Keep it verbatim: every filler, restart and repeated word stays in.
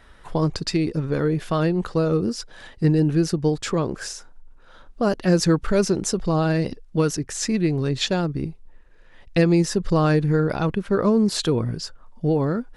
quantity of very fine clothes in invisible trunks. But as her present supply was exceedingly shabby, Emmy supplied her out of her own stores, or,